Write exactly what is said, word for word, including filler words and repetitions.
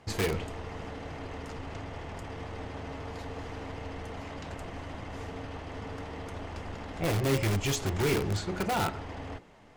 Field. Yeah, and they can adjust the wheels. Look at that.